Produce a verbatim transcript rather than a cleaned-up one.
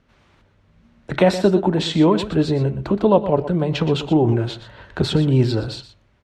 Aquesta decoració és present en tota la porta menys a les columnes, que són llises.